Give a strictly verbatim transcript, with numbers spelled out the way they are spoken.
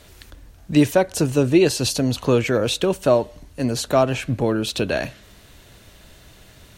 The effects of the Via System's closure are still felt in the Scottish borders today.